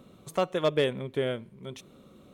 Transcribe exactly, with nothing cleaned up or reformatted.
Nonostante, vabbè, non ci